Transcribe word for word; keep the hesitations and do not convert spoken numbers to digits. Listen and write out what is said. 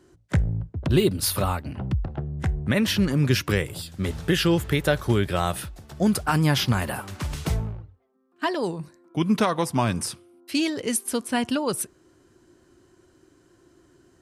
Lebensfragen. Menschen im Gespräch mit Bischof Peter Kohlgraf und Anja Schneider. Hallo. Guten Tag aus Mainz. Viel ist zurzeit los.